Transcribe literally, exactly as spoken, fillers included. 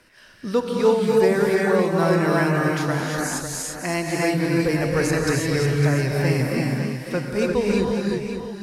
Look, you're very well known around our tracks, and you've even been a presenter here at Day F M. For people who